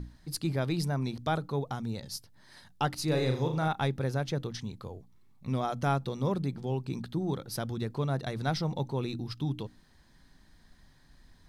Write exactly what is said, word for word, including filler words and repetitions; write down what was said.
a významných parkov a miest. Akcia je vhodná aj pre začiatočníkov. No a táto Nordic Walking Tour sa bude konať aj v našom okolí už túto